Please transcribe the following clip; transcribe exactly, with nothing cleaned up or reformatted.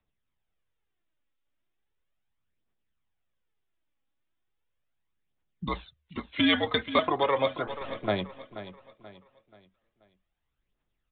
بص، في ممكن تسافروا بره مصر باثنين.